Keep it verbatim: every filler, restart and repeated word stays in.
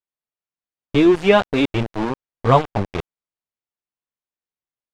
সেউজীয়া এই দিনটোৰ ৰং সংকেত।